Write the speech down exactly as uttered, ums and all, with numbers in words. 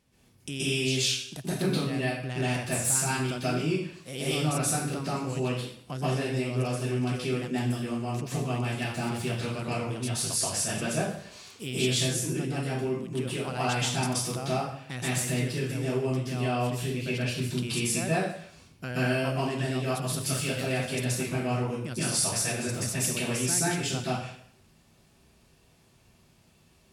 És nem, nem tudom, mire lehetett számítani. Én arra számítottam, hogy az eredményekből az derül majd ki, hogy nem nagyon van fogalma egyáltalán a fiataloknak arról, hogy mi az, hogy szakszervezet. És ez nagyjából úgy alá is támasztotta ezt egy videó, amit ugye a Főnöképes Lisztunk készített, amiben így azt a fiatalját kérdezték meg arról, hogy mi az a szakszervezet, azt teszik-e vagy hisznek, és ott a